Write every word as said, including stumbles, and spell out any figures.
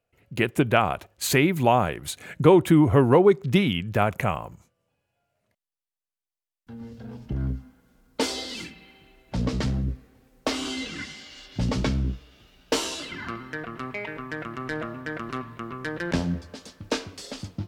Get the dot. Save lives. Go to heroic deed dot com.